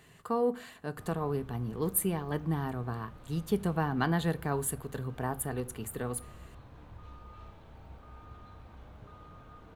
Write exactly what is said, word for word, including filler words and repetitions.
ktorou je pani Lucia Lednárová Dítetová, manažérka úseku trhu práce a ľudských zdrojov.